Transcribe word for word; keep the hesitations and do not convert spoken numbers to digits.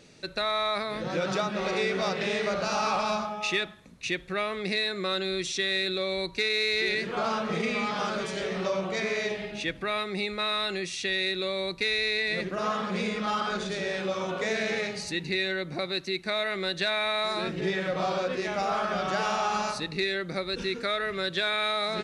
Yajanta eva devataha Kshipram hi manushe loke Kshipram hi manushe loke Kshipram hi manushe loke Kshipram hi manushe loke Siddhir bhavati karmaja Siddhir bhavati karmaja Siddhir bhavati karmaja